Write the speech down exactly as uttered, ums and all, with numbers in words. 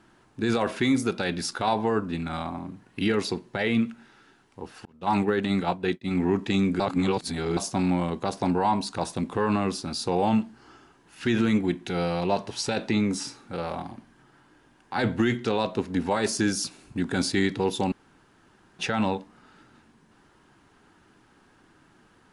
These are things that I discovered in uh, years of pain, of downgrading, updating, routing, custom, uh, custom ROMs, custom kernels, and so on, fiddling with uh, a lot of settings. Uh, I bricked a lot of devices. You can see it also on the channel.